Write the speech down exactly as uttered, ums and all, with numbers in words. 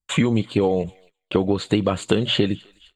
filme que eu, que eu gostei bastante, ele